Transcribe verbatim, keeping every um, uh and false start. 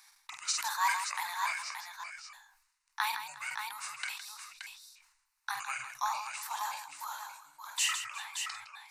Du bist bereit für eine Reise. Ein Moment nur für dich. Ein Raum voller Ruhe und Schönheit.